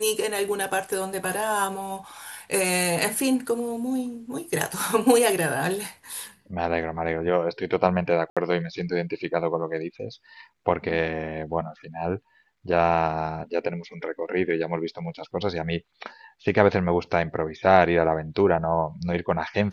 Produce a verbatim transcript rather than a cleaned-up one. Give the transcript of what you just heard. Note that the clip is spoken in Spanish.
en alguna parte donde paramos. Eh, en fin, como muy, muy grato, muy agradable. Me alegro, me alegro. Yo estoy totalmente de acuerdo y me siento identificado con lo que dices, porque, bueno, al final ya, ya tenemos un recorrido y ya hemos visto muchas cosas y a mí sí que a veces me gusta improvisar, ir a la aventura, no, no ir con agencia